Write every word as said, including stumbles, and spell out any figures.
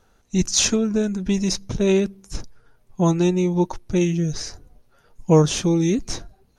It shouldn't be displayed on any book pages, or should it?